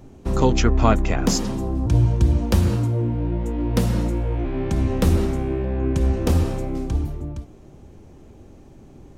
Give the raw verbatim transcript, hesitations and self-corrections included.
Culture Podcast.